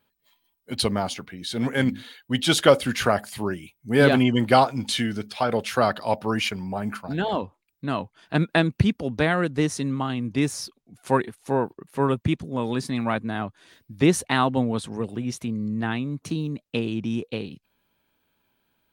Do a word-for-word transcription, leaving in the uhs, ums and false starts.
it's a masterpiece. And and we just got through track three. We haven't yeah. even gotten to the title track, Operation Mindcrime. No, no. And and people bear this in mind. This for for for the people who are listening right now, this album was released in nineteen eighty-eight.